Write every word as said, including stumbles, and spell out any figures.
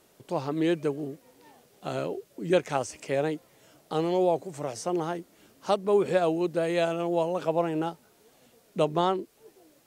to hamiyada uu yarkaas keenay anana waa ku faraxsanahay hadba wixii awoodayaan waa la qabanaynaa dhammaan